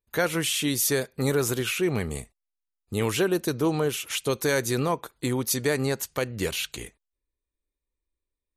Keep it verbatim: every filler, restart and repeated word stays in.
кажущиеся неразрешимыми. Неужели ты думаешь, что ты одинок и у тебя нет поддержки?